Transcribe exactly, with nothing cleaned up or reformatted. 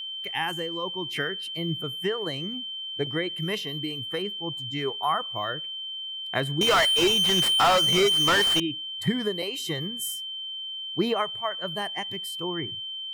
as a local church in fulfilling the Great Commission, being faithful to do our part, as we are agents of his mercy to the nations, we are part of that epic story.